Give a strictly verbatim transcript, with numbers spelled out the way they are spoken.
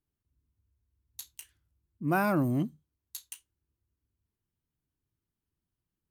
márùn-ún